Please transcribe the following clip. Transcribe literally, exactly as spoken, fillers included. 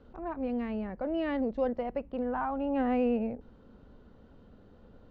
ต้องทำยังไงอ่ะก็เนี่ยถึงชวนเจ๊ไปกินเหล้านี่ไง